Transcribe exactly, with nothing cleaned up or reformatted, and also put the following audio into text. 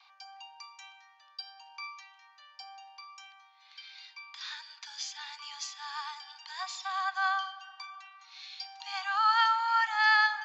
Tantos años han pasado, pero ahora